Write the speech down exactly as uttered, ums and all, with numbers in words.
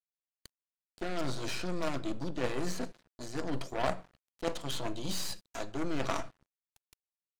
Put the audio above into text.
quinze chemin des Boudaises, zéro trois, quatre cent dix à Domérat.